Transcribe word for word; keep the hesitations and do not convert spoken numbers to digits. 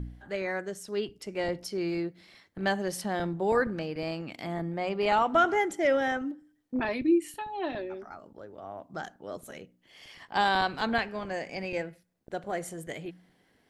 there this week to go to the Methodist Home board meeting, and maybe I'll bump into him. Maybe so. I probably won't, but we'll see. Um, I'm not going to any of the places that he